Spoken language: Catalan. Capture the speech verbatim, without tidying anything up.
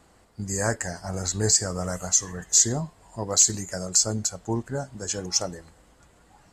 Diaca a l'Església de la Resurrecció o Basílica del Sant Sepulcre de Jerusalem.